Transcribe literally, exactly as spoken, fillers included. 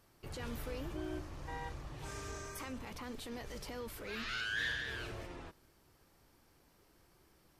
Jam free. Temper tantrum at the till free.